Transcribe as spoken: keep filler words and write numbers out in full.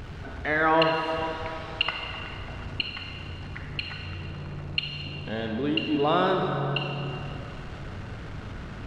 arrow, and bleed through line.